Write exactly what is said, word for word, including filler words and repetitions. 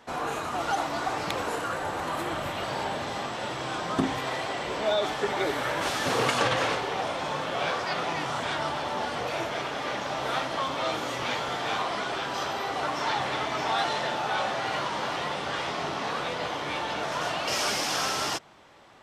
that was pretty good.